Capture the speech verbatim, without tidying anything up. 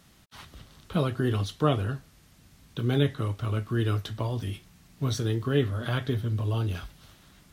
Pellegrino's brother, Domenico Pellegrino Tibaldi, was an engraver active in Bologna.